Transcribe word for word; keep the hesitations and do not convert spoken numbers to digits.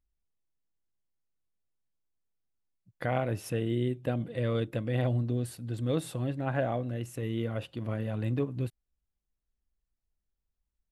Cara, isso aí tam, é, também é um dos, dos meus sonhos, na real, né? Isso aí eu acho que vai além do, do